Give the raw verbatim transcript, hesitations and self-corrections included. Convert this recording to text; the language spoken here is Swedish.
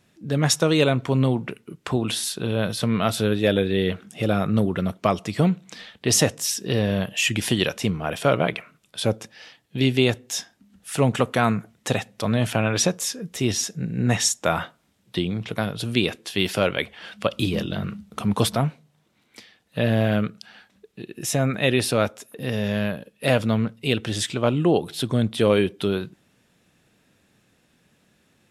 Det mesta av elen på Nordpols, eh, som alltså gäller i hela Norden och Baltikum, det sätts eh, tjugofyra timmar i förväg. Så att vi vet från klockan tretton ungefär när det sätts tills nästa dygn klockan, så vet vi i förväg vad elen kommer kosta. Eh, sen är det ju så att eh, även om elpriset skulle vara lågt så går inte jag ut och